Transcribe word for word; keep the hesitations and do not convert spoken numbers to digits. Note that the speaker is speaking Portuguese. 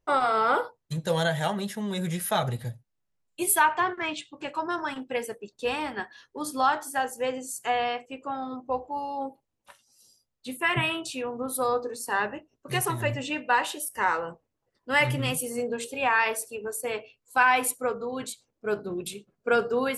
Ah, Então era realmente um erro de fábrica. exatamente, porque como é uma empresa pequena, os lotes às vezes é, ficam um pouco diferente um dos outros, sabe? Porque são Entendo. feitos de baixa escala. Não é que nem Uhum. esses industriais que você faz, produz, produz, produz